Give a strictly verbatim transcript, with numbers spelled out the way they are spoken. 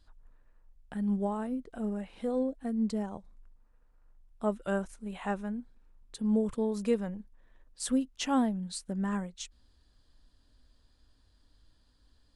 and wide o'er hill and dell, of earthly heaven to mortals given, sweet chimes the marriage